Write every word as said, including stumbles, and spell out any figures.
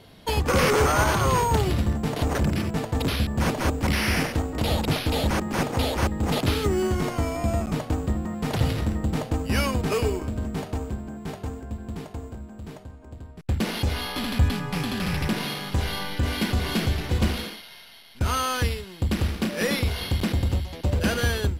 Nine, eight, seven,